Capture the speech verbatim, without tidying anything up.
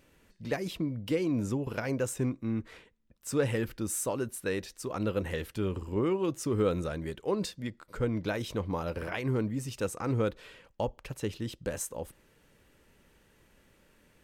gleichem Gain so rein, dass hinten zur Hälfte Solid State, zur anderen Hälfte Röhre zu hören sein wird. Und wir können gleich nochmal reinhören, wie sich das anhört, ob tatsächlich Best of